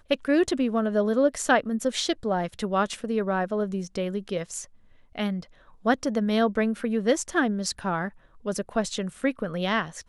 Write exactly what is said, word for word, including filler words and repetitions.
It grew to be one of the little excitements of ship life to watch for the arrival of these daily gifts. And, "What did the mail bring for you this time, Miss Carr?" was a question frequently asked.